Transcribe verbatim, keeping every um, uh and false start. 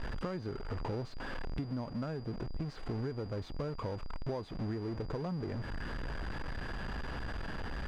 Fraser, of course, did not know that the peaceful river they spoke of was really the Columbia.